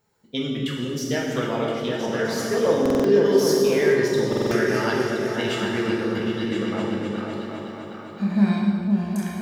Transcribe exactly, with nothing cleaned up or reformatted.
in-between step for a lot of people that are still a little scared as to whether or not they should really believe in the remote. Mm-hmm.